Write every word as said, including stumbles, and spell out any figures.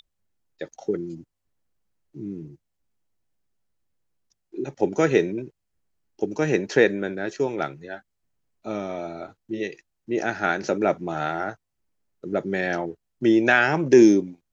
จากคนอืมแล้วผมก็เห็นผมก็เห็นเทรนด์มันนะช่วงหลังเนี้ยเอ่อมีมีอาหารสำหรับหมาสำหรับแมวมีน้ำดื่ม